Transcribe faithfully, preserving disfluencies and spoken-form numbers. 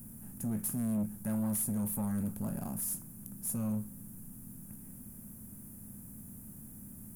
to a team that wants to go far in the playoffs. So